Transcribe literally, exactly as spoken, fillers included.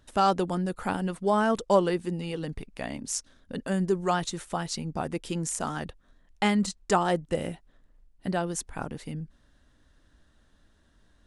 Father won the crown of Wild Olive in the Olympic Games and earned the right of fighting by the king's side, and died there, and I was proud of him.